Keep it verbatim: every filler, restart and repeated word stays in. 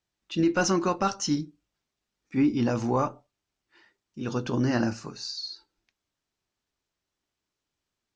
Tu n'es pas encore parti. Puis il avoua: il retournait à la fosse.